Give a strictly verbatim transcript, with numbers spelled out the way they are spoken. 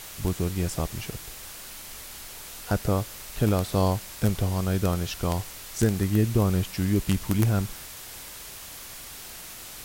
بزرگی حساب می شد. حتی کلاس ها، امتحان های دانشگاه، زندگی دانشجویی و بیپولی هم